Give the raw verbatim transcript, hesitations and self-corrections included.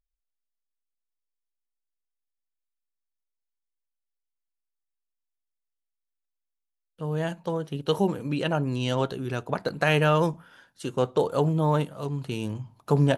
Tôi á, tôi thì tôi không bị ăn đòn nhiều tại vì là có bắt tận tay đâu. Chỉ có tội ông thôi. Ông thì công nhận